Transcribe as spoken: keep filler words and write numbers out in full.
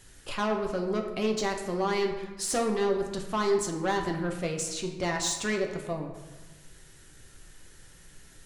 Cow with a look, Ajax the lion, so now with defiance and wrath in her face, she dashed straight at the foe.